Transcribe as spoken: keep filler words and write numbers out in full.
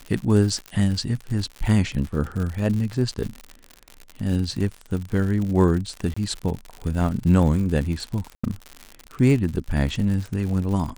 It was as if his passion for her hadn't existed, as if the very words that he spoke, without knowing that he spoke them, created the passion as they went along.